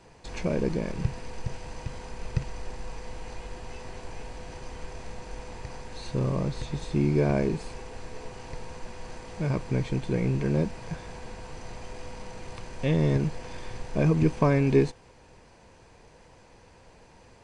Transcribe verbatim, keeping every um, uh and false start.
Let's try it again. So as you see guys, I have connection to the internet, and I hope you find this